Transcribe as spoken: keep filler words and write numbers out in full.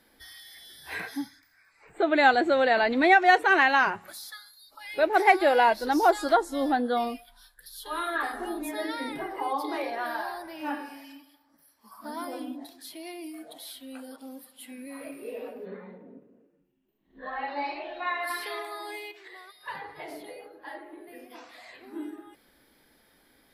受不了了，受不了了！你们要不要上来了？不要泡太久了，只能泡十到十五分钟。哇，这里面的景色好美啊！我来啦！